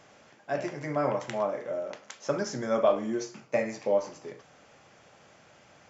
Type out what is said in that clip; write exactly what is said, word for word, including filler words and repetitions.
I think I think mine was more like uh something similar but we used tennis balls instead